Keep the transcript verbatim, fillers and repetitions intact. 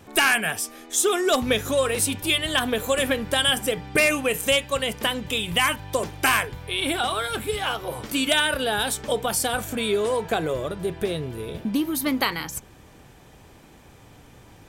ventanas. Son los mejores y tienen las mejores ventanas de P V C con estanqueidad total. ¿Y ahora qué hago? Tirarlas o pasar frío o calor, depende. Divus Ventanas.